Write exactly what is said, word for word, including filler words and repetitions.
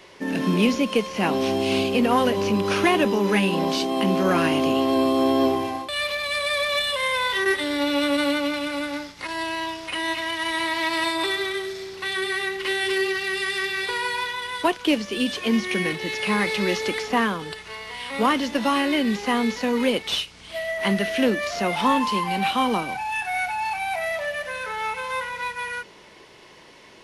of music itself in all its incredible range and variety. What gives each instrument its characteristic sound? Why does the violin sound so rich and the flute so haunting and hollow?